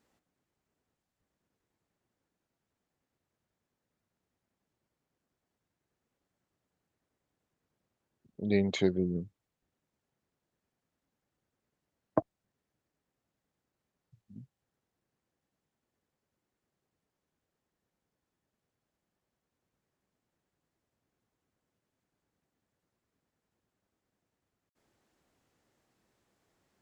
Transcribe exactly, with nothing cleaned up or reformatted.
The interview.